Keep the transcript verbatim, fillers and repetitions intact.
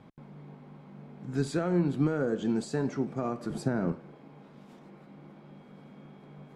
The zones merge in the central part of town.